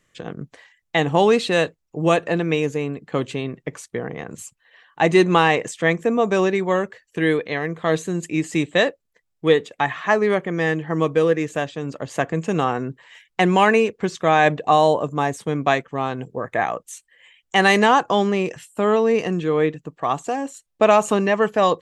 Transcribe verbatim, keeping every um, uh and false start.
And holy shit, what an amazing coaching experience. I did my strength and mobility work through Erin Carson's E C Fit, which I highly recommend. Her mobility sessions are second to none. And Marnie prescribed all of my swim, bike, run workouts. And I not only thoroughly enjoyed the process, but also never felt